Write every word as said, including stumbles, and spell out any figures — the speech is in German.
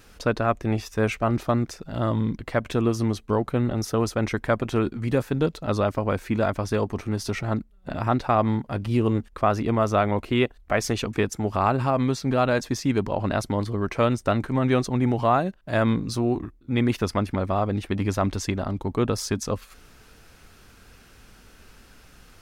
Seite habe, den ich sehr spannend fand, ähm, Capitalism is broken and so is venture capital wiederfindet. Also einfach, weil viele einfach sehr opportunistische Hand, äh, Handhaben, agieren, quasi immer sagen, okay, weiß nicht, ob wir jetzt Moral haben müssen, gerade als V C, wir brauchen erstmal unsere Returns, dann kümmern wir uns um die Moral. Ähm, so nehme ich das manchmal wahr, wenn ich mir die gesamte Szene angucke, dass jetzt auf